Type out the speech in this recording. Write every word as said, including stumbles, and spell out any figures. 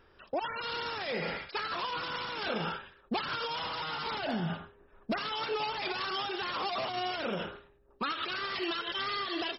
Woi, sahur! Bangun! Bangun, woi, bangun sahur! Makan, makan,